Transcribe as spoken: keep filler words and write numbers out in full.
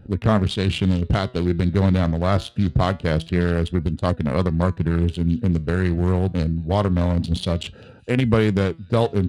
the conversation and the path that we've been going down the last few podcasts here, as we've been talking to other marketers in, in the berry world and watermelons and such. Anybody that dealt in